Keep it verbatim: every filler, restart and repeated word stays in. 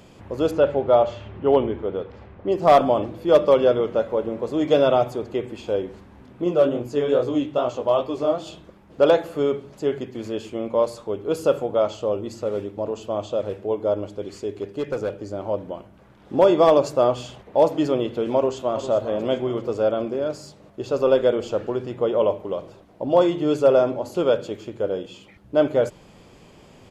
Az összefogás jól működött. Mindhárman fiatal jelöltek vagyunk, az új generációt képviseljük. Mindannyiunk célja az újítás, a változás, de legfőbb célkitűzésünk az, hogy összefogással visszavegyük Marosvásárhely polgármesteri székét kétezer-tizenhatban. A mai választás azt bizonyítja, hogy Marosvásárhelyen megújult az er em dé es, és ez a legerősebb politikai alakulat. A mai győzelem a szövetség sikere is. Nem kell